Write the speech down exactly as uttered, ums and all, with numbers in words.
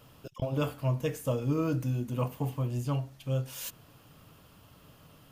dans leur contexte à eux, de, de leur propre vision, tu vois.